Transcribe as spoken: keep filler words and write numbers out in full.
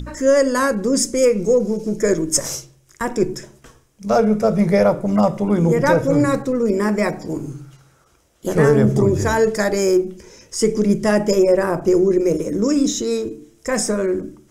Că l-a dus pe Gogu cu căruța. Atât. L-a ajutat fiindcă era cumnatul lui. Nu era cumnatul lui, n-avea cum. Era într-un hal care securitatea era pe urmele lui și ca să-l